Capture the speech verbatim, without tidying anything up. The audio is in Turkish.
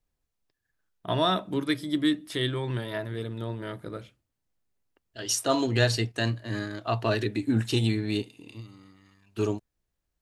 Ama buradaki gibi şeyli olmuyor yani, verimli olmuyor o kadar. Ya İstanbul gerçekten e, apayrı bir ülke gibi bir e, durum.